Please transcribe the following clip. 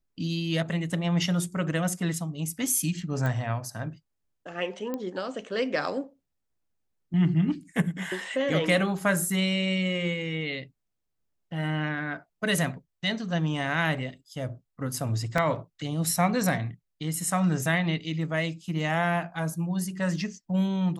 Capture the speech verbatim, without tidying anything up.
e aprender também a mexer nos programas que eles são bem específicos, na real, sabe? Ah, entendi. Nossa, que legal. Uhum. Eu Diferente. quero fazer, ah, por exemplo, dentro da minha área, que é produção musical, tem o sound designer. Esse sound designer, ele vai criar as músicas de fundo,